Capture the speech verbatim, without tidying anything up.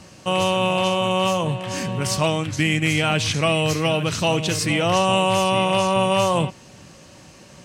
رساندینی اشرار را به خاک سیاه.